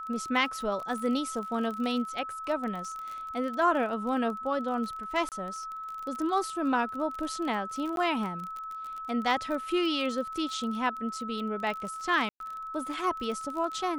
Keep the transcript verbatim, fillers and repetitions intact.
Miss Maxwell, as the niece of one of Maine's ex-governors and the daughter of one of Boydorn's professors, was the most remarkable personality in Wareham, and that her few years of teaching happened to be in Rebecca's time was the happiest of all chances.